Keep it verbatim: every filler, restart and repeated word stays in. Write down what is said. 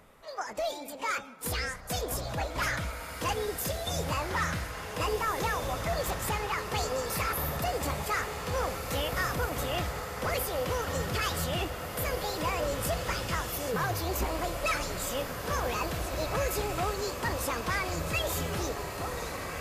我对着干，下进起回答，真情意难忘。难道要我拱手相让，被你杀死战场上？不值啊不值，我醒悟你太迟，送给了你千百套丝毛裙，成为那一时。不然你无情无义，妄想把你分尸地。